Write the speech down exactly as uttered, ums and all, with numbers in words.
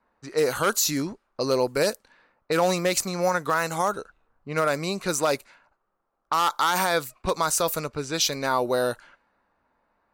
it hurts you a little bit, it only makes me want to grind harder. You know what I mean? Because, like, I, I have put myself in a position now where